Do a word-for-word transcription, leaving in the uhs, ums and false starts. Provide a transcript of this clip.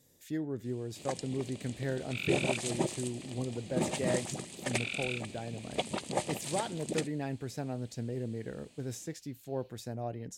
Few reviewers felt the movie compared unfavorably to one of the best gags in Napoleon Dynamite. It's rotten at thirty-nine percent on the Tomato Meter, with a sixty-four percent audience